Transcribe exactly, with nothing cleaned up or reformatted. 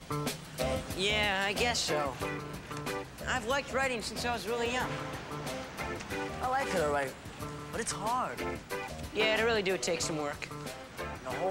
Yeah, I guess so. I've liked writing since I was really young. I like how to write, but it's hard. Yeah, it really do take some work. The whole